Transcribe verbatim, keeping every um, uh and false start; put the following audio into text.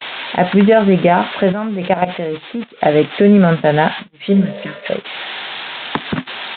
à plusieurs égards, présente des caractéristiques avec Tony Montana du film Scarface.